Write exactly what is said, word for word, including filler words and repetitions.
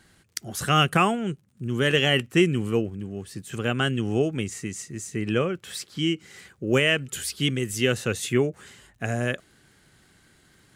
on se rend compte, nouvelle réalité, nouveau. nouveau. C'est-tu vraiment nouveau? Mais c'est, c'est, c'est là, tout ce qui est web, tout ce qui est médias sociaux. Euh,